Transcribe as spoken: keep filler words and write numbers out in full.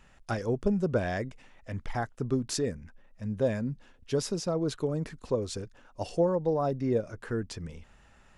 I opened the bag and packed the boots in, and then, just as I was going to close it, a horrible idea occurred to me.